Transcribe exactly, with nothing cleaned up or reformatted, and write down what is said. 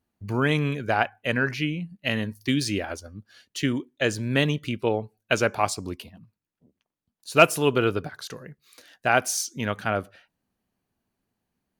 bring that energy and enthusiasm to as many people as I possibly can. So that's a little bit of the backstory. That's, you know, kind of